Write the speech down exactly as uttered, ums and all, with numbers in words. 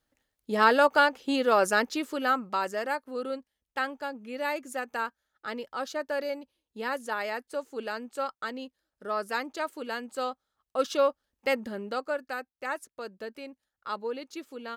ह्या लोकांक हीं रोजांची फुलां बाजराक व्हरून तांकां गिरायक जाता आनी अश्या तरेन ह्या जायाचो फुलांचो आनी रोजांच्या फुलांचो अश्यो ते धंदो करतात त्याच पद्दतीन आबोलेची फुलां